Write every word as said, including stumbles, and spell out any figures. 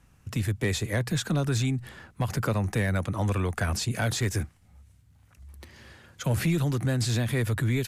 Een P C R-test kan laten zien, mag de quarantaine op een andere locatie uitzitten. Zo'n vierhonderd mensen zijn geëvacueerd